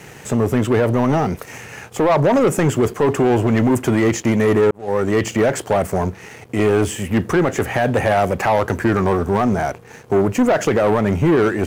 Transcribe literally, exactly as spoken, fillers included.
some of the things we have going on. So Rob, one of the things with Pro Tools when you move to the H D Native or the H D X platform is you pretty much have had to have a tower computer in order to run that. Well, what you've actually got running here is